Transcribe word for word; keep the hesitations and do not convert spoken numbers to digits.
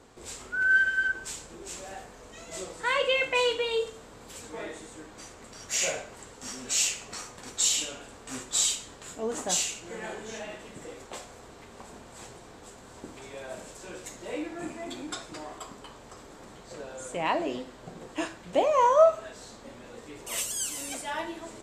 Hi there, baby. Alyssa. Sally. Belle.